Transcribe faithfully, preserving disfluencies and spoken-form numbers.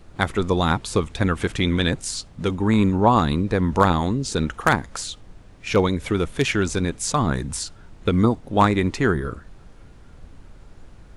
After the lapse of ten or fifteen minutes, the green rind embrowns and cracks, showing through the fissures in its sides the milk-white interior.